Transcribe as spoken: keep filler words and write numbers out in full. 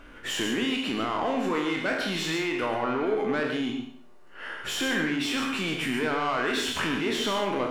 Celui qui m'a envoyé baptiser dans l'eau m'a dit: celui sur qui tu verras l'Esprit descendre